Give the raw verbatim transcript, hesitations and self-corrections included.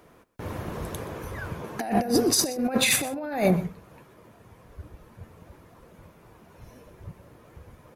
That doesn't say much for mine.